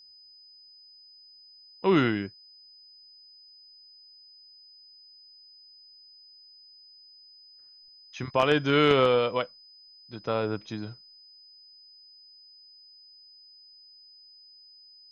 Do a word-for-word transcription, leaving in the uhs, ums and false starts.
Oui, oui, oui. Tu me parlais de, euh, ouais, de ta d'habitude.